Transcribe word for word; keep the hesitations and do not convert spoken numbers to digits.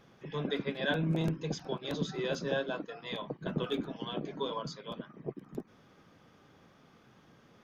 donde generalmente exponía sus ideas era el Ateneo Católico Monárquico de Barcelona.